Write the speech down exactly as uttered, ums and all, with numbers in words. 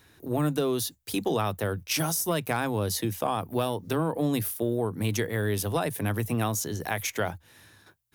one of those people out there, just like I was, who thought, well, there are only four major areas of life and everything else is extra.